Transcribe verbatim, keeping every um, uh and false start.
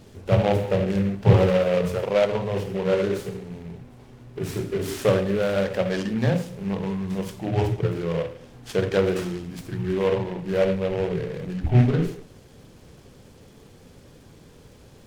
Estamos también por cerrar unos murales en es, es Avenida Camelinas, unos cubos pues, cerca del distribuidor vial nuevo de Mil Cumbres.